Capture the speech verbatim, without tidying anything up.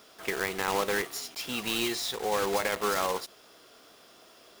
right now, whether it's T Vs or whatever else.